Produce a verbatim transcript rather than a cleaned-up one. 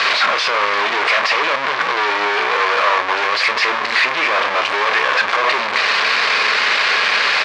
Altså, jeg vil gerne tale om det, øh, og jeg også kan tale med de kritikere, der måtte være der, den pågældende